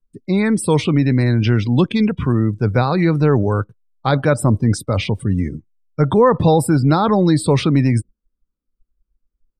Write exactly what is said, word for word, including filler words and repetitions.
and social media managers looking to prove the value of their work, I've got something special for you. Agorapulse is not only social media